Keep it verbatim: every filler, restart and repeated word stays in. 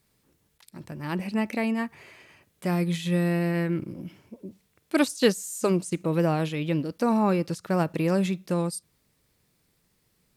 A tá nádherná krajina. Takže proste som si povedala, že idem do toho, je to skvelá príležitosť.